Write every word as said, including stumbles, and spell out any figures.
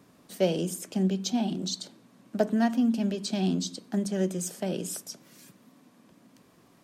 Face can be changed, but nothing can be changed until it is faced.